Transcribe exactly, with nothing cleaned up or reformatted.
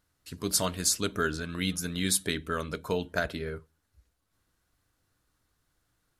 He puts on his slippers and reads the newspaper on the cold patio.